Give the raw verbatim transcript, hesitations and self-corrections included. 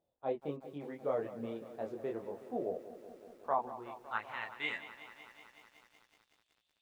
I think he regarded me as a bit of a fool. Probably I had been.